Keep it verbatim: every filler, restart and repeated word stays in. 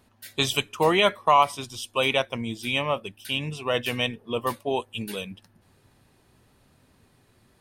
His Victoria Cross is displayed at the Museum of the King's Regiment, Liverpool, England.